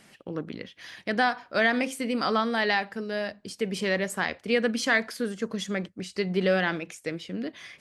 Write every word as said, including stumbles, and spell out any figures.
olabilir. Ya da öğrenmek istediğim alanla alakalı işte bir şeylere sahiptir. Ya da bir şarkı sözü çok hoşuma gitmiştir, dili öğrenmek istemişimdir.